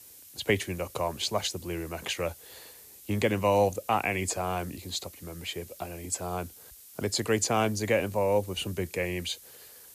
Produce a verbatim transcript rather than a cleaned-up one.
It's patreon.com slash the Blue Room Extra. You can get involved at any time. You can stop your membership at any time. And it's a great time to get involved with some big games.